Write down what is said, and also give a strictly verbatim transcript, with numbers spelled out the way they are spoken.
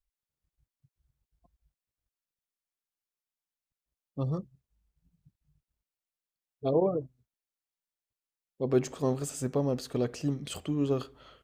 Mhm. Ah ouais. Ouais, bah, du coup, en vrai, ça c'est pas mal parce que la clim, surtout, genre.